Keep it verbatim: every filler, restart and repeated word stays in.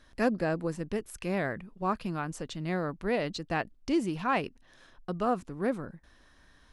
Gub-Gub was a bit scared, walking on such a narrow bridge at that dizzy height above the river.